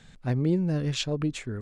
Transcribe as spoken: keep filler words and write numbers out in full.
I mean that it shall be true.